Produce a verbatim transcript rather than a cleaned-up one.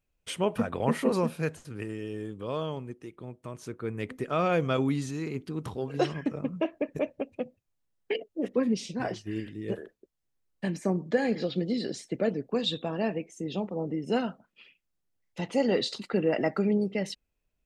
Franchement, pas grand-chose en fait, mais bon, on était content de se connecter. Ah, elle m'a whizzé et tout, trop bien. Putain. Ouais, mais je sais pas, Quel je- ça, délire. ça me semble dingue. Genre, je me dis, je, c'était pas de quoi je parlais avec ces gens pendant des heures. Enfin, tu sais, le- je trouve que le- la communication